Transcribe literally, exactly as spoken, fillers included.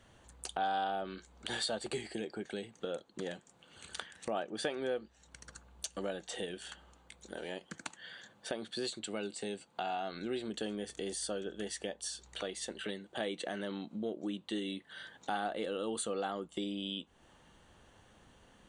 Um, so I had to Google it quickly, but yeah. Right, we're setting the a relative. There we go. Setting position to relative. Um, the reason we're doing this is so that this gets placed centrally in the page, and then what we do, uh, it'll also allow the